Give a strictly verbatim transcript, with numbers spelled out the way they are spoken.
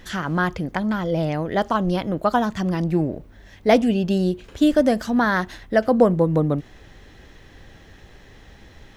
ค่ะมาถึงตั้งนานแล้วแล้วตอนนี้หนูก็กำลังทำงานอยู่และอยู่ดีๆพี่ก็เดินเข้ามาแล้วก็บ่นบ่นบ่นบ่น